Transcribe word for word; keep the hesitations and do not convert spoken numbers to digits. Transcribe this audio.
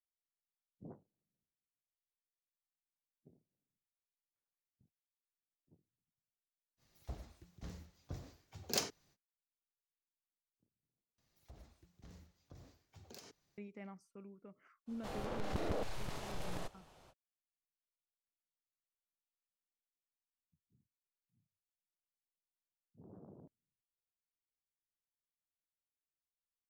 in assoluto, una teoria.